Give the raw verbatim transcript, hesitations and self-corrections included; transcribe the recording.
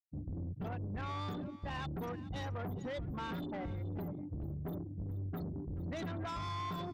but none that would ever take my hand. Been a long